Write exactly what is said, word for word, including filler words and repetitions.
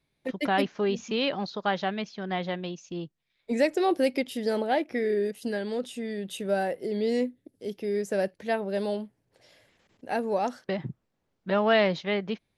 En tout Peut-être cas, que il faut essayer. On ne saura jamais si on n'a jamais essayé. Exactement, peut-être que tu viendras et que finalement tu, tu vas aimer et que ça va te plaire vraiment à voir. Ben, ben ouais, je vais